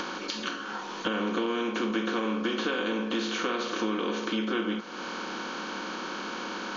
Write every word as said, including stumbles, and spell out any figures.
I'm going to become bitter and distrustful of people.